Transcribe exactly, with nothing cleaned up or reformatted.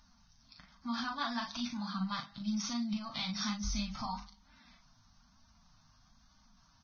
Muhammad Latif Muhammad, Vincent Liu and Han Se-po.